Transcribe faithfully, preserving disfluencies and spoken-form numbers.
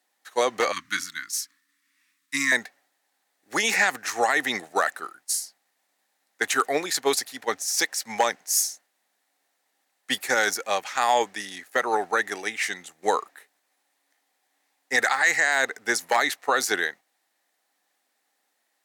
club uh, business. And we have driving records that you're only supposed to keep on six months because of how the federal regulations work. And I had this vice president